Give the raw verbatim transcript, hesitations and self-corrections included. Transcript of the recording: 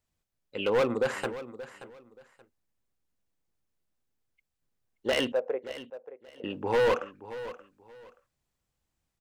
اللي هو المدخن. لا، البابريكا، البهار.